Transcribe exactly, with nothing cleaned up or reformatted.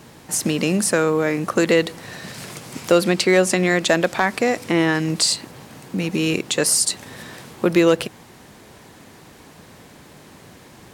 this meeting, so I included those materials in your agenda packet, and maybe just would be looking